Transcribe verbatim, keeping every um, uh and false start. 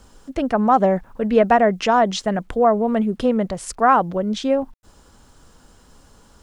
I think a mother would be a better judge than a poor woman who came into scrub, wouldn't you?